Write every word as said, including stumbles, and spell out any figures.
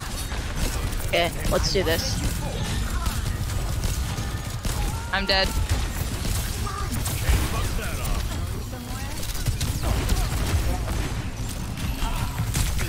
Okay, let's do this. I'm dead.